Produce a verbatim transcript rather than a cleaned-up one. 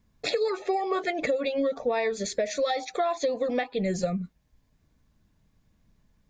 Pure form of encoding requires a specialized crossover mechanism.